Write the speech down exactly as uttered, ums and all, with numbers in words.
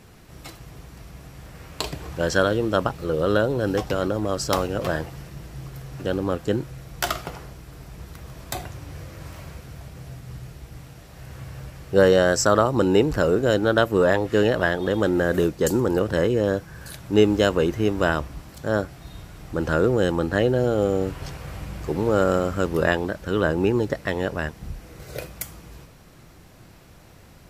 Rồi sau đó chúng ta bắt lửa lớn lên để cho nó mau sôi các bạn, cho nó mau chín. Rồi à, sau đó mình nếm thử coi nó đã vừa ăn chưa các bạn, để mình à, điều chỉnh, mình có thể à, nêm gia vị thêm vào. À, mình thử mà mình thấy nó cũng à, hơi vừa ăn đó, thử lại miếng nó chắc ăn các bạn.